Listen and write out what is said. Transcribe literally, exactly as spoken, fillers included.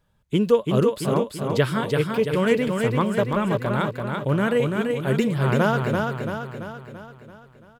ᱤᱧ ᱫᱚ ᱟᱹᱨᱩᱵ ᱥᱟᱶ ᱡᱟᱦᱟᱸ ᱮᱴᱠᱮᱴᱚᱬᱮ ᱨᱮᱧ ᱥᱟᱢᱟᱝ ᱫᱟᱯᱨᱟᱢ ᱟᱠᱟᱱᱟ ᱚᱱᱟᱨᱮ ᱟᱹᱰᱤᱧ ᱦᱟᱦᱟᱲᱟ ᱟᱠᱟᱱᱟ ᱾